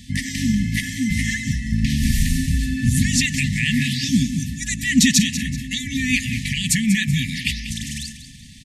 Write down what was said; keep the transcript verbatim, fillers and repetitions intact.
Visit the Random Loop with Identity, only on Cartoon Network.